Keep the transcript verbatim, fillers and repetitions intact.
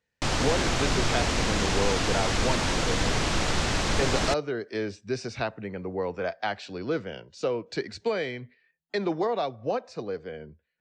One is this is happening in the world that I want to live in. And the other is this is happening in the world that I actually live in. So to explain, in the world I want to live in,